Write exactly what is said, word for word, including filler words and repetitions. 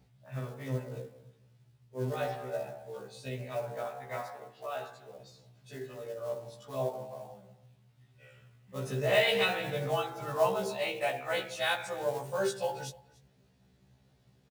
I have a feeling that we're right for that, for seeing how the gospel applies to us, particularly in Romans twelve and following. But today, having been going through Romans eight, that great chapter where we're first told there's